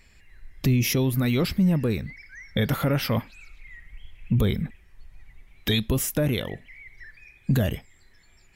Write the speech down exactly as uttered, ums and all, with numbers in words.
Ты еще узнаешь меня, Бэйн? Это хорошо. Бэйн. Ты постарел. Гарри.